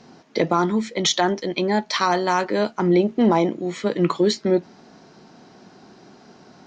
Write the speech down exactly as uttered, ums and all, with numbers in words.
Der Bahnhof entstand in enger Tallage am linken Mainufer in größtmög